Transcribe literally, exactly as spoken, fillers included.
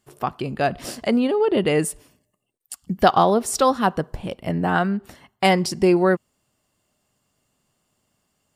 fucking good. And you know what it is? The olives still had the pit in them, and they were